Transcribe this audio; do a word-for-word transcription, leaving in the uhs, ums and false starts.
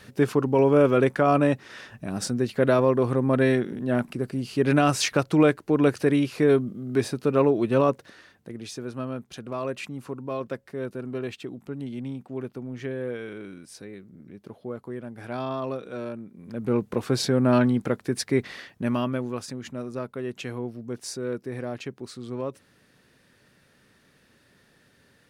Ty fotbalové velikány, já jsem teďka dával dohromady nějakých takových jedenáct škatulek, podle kterých by se to dalo udělat. Tak když si vezmeme předváleční fotbal, tak ten byl ještě úplně jiný kvůli tomu, že se trochu jako jinak hrál, nebyl profesionální prakticky, nemáme vlastně už na základě čeho vůbec ty hráče posuzovat.